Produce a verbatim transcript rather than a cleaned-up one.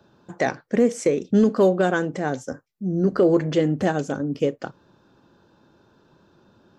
presei nu că o garantează, nu că urgentează ancheta.